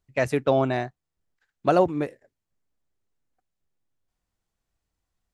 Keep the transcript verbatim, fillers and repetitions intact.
कैसी टोन है। मतलब मे-